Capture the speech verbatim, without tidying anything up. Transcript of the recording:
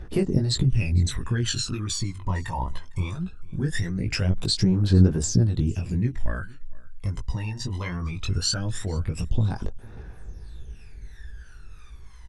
Kit and his companions were graciously received by Gaunt, and with him they trapped the streams in the vicinity of the New Park and the plains of Laramie to the South Fork of the Platte.